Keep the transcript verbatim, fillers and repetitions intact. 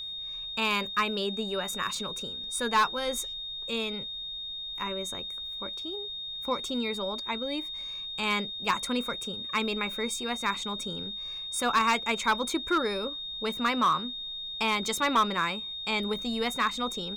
and I made the U S national team. So that was in, I was like fourteen, fourteen years old, I believe. And yeah, twenty fourteen, I made my first U S national team. So I had, I traveled to Peru with my mom, and just my mom and I, and with the U S national team.